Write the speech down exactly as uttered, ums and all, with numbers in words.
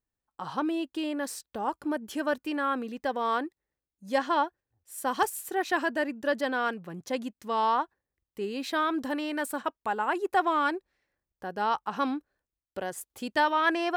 अहमेकेन स्टाक्-मध्यवर्तिना मिलितवान् यः सहस्रशः दरिद्रजनान् वञ्चयित्वा तेषां धनेन सह पलायितवान्, तदा अहं प्रस्थितवानेव।